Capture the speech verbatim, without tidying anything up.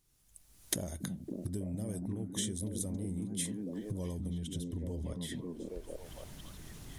Tak, gdybym nawet mógł się znów zamienić, wolałbym jeszcze spróbować.